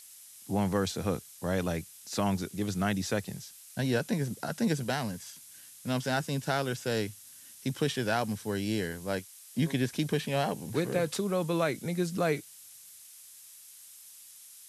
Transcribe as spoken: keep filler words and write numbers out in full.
one verse a hook, right? Like songs, give us ninety seconds. Uh, yeah, I think it's I think it's balance. You know what I'm saying? I seen Tyler say he pushed his album for a year. Like, you could just keep pushing your album. With for... that too, though, but like, niggas, like,